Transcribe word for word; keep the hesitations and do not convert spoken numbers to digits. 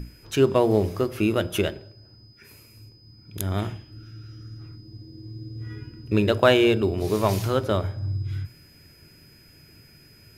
chưa bao gồm cước phí vận chuyển. Đó. Mình đã quay đủ một cái vòng thớt rồi.